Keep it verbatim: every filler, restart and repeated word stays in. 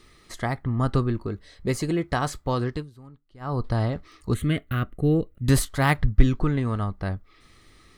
Distract मत हो बिल्कुल। बेसिकली टास्क पॉजिटिव जोन क्या होता है, उसमें आपको डिस्ट्रैक्ट बिल्कुल नहीं होना होता है।